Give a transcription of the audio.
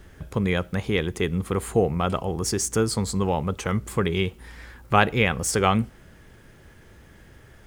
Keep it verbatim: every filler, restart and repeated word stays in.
på nyhetene hele tiden for å få med det aller siste, sånn som det var med Trump, fordi hver eneste gang